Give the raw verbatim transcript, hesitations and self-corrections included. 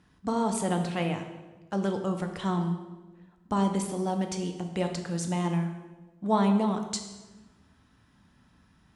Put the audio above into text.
"Bah," said Andrea, a little overcome by the solemnity of Bertuccio's manner. "Why not?"